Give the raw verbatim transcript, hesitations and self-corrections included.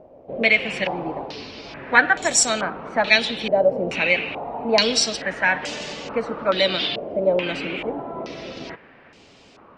merece ser vivida. ¿Cuántas personas se habrán suicidado sin saber, ni aún sospechar, que sus problemas tenían una solución?